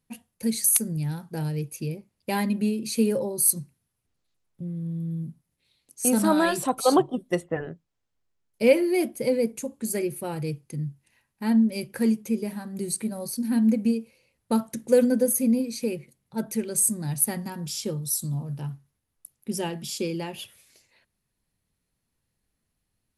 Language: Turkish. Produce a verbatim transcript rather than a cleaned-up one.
taşısın ya davetiye. Yani bir şeyi olsun. Hmm, sana İnsanlar ait bir şey. saklamak istesin. Evet, evet çok güzel ifade ettin. Hem e, kaliteli hem düzgün olsun hem de bir baktıklarında da seni şey hatırlasınlar. Senden bir şey olsun orada. Güzel bir şeyler.